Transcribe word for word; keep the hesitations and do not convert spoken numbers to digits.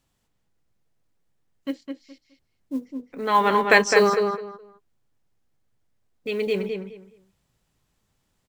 No, ma non penso. Dimmi, dimmi, dimmi.